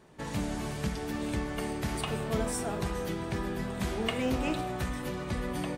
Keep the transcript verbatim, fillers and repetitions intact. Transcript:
इसको थोड़ा सा भून लेंगे।